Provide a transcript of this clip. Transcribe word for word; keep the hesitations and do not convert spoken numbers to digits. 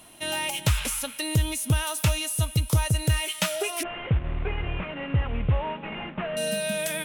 It's something in me smiles for you, something cries at night. We